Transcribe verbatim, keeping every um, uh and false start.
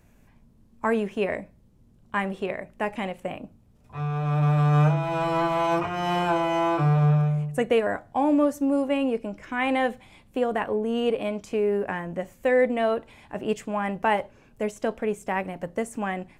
Are you here? I'm here, that kind of thing. It's like they are almost moving. You can kind of feel that lead into um, the third note of each one, but they're still pretty stagnant. But this one,